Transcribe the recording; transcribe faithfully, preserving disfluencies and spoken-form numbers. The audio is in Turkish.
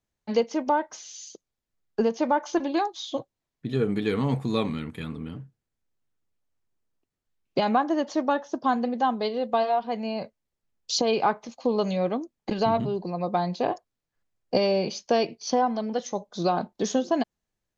Letterboxd, Letterboxd'ı biliyor musun? Biliyorum biliyorum ama kullanmıyorum kendim ya. Yani ben de Letterboxd'ı pandemiden beri bayağı hani şey aktif kullanıyorum. Hı Güzel bir hı. uygulama bence. Ee, işte şey anlamında çok güzel. Düşünsene.